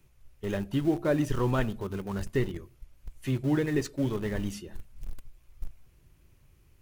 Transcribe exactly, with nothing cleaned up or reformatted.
El antiguo cáliz románico del monasterio figura en el escudo de Galicia.